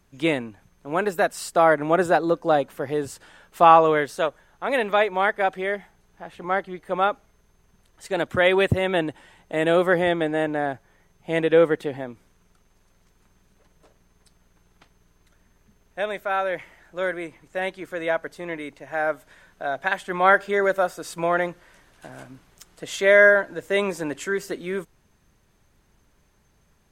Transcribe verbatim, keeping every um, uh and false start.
begin? And when does that start? And what does that look like for his followers? So I'm going to invite Mark up here. Pastor Mark, if you come up. Just going to pray with him and, and over him and then uh, hand it over to him. Heavenly Father, Lord, we thank you for the opportunity to have uh, Pastor Mark here with us this morning um, to share the things and the truths that you've